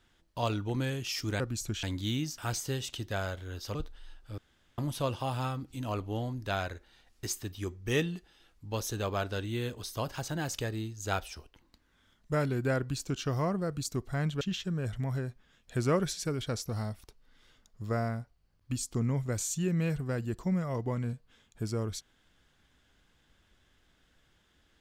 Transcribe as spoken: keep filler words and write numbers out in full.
آلبوم شور بیست و شش انگیز هستش که در سال همون سالها هم این آلبوم در استودیو بل با صدا برداری استاد حسن عسکری ضبط شد. بله، در بیست و چهار و بیست و پنج و شش مهر ماه هزار و سیصد و شصت و هفت و بیست و نه و سی مهر و یکم آبان هزار و